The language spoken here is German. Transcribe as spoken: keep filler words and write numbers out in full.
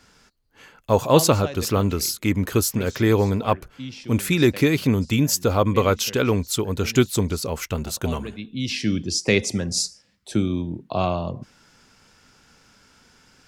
Auch außerhalb des Landes geben Christen Erklärungen ab und viele Kirchen und Dienste haben bereits Stellung zur Unterstützung des Aufstandes genommen.